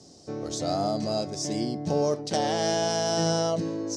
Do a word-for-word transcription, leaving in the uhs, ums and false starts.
or some other seaport town.